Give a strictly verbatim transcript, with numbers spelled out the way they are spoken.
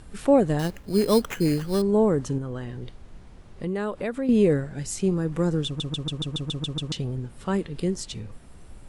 Before that, we oak trees were lords in the land. And now every year I see my brothers watching in the fight against you.